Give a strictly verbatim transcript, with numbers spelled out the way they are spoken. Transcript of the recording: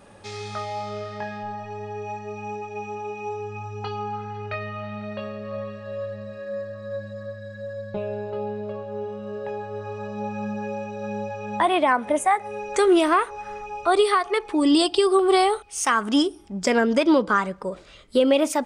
अरे रामप्रसाद, तुम यहाँ और ये हाथ में फूल लिए क्यों घूम रहे हो? सावरी, जन्मदिन मुबारक हो। ये मेरे सब